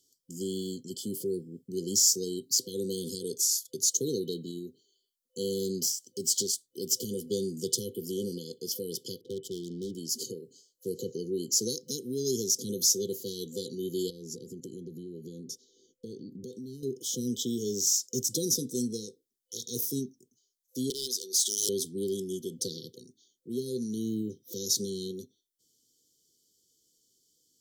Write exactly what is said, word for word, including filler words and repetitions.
the the Q four release slate, Spider-Man had its its trailer debut, and it's just it's kind of been the talk of the internet as far as pop culture movies go for a couple of weeks. So that, that really has kind of solidified that movie as, I think, the end-of-year event. But, but now Shang-Chi has, it's done something that I think theaters and studios really needed to happen. We all knew Fast nine